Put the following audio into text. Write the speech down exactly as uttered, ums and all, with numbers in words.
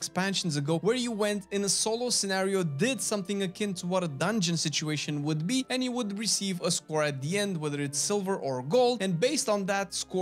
expansions ago, where you went in a solo scenario, did something akin to what a dungeon situation would be, and you would receive a score at the end, whether it's silver or gold, and based on that score